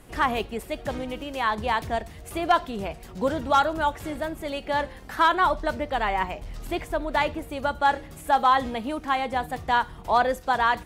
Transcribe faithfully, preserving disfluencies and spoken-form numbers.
देखा है कि सिख कम्युनिटी ने आगे आकर सेवा की है, गुरुद्वारों में ऑक्सीजन से लेकर खाना उपलब्ध कराया है। सिख समुदाय की सेवा पर सवाल नहीं उठाया जा सकता और इस पर आज